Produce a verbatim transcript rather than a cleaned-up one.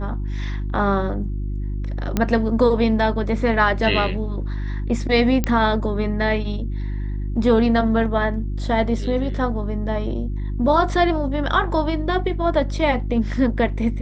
हाँ, अ, मतलब गोविंदा को, जैसे राजा जी। बाबू इसमें भी था गोविंदा ही। जोड़ी नंबर वन शायद जी इसमें भी जी। था गोविंदा ही। बहुत सारी मूवी में, और गोविंदा भी बहुत अच्छे एक्टिंग करते थे।